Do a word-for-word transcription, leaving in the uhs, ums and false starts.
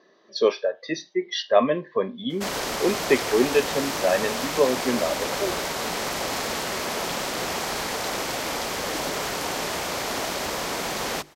zur Statistik stammen von ihm und begründeten seinen überregionalen Ruf.